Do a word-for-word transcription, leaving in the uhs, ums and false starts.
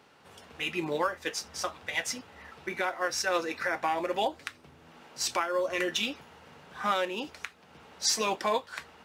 maybe more if it's something fancy. We got ourselves a Crabominable, Spiral Energy, Honey, Slowpoke,